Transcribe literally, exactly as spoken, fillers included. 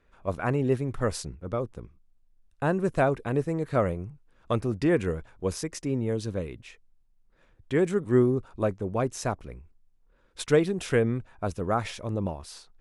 of any living person about them, and without anything occurring until Deirdre was sixteen years of age. Deirdre grew like the white sapling, straight and trim as the rash on the moss,